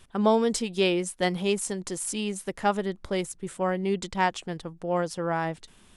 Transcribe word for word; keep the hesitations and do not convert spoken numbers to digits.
A moment he gazed, then hastened to seize the coveted place before a new detachment of Boers arrived.